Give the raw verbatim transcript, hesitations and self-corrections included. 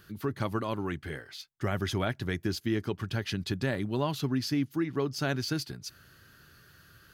for covered auto repairs. Drivers who activate this vehicle protection today will also receive free roadside assistance.